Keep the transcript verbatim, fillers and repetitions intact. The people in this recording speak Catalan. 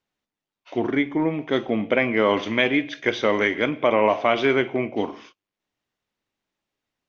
Currículum que comprenga els mèrits que s'al·leguen per a la fase de concurs.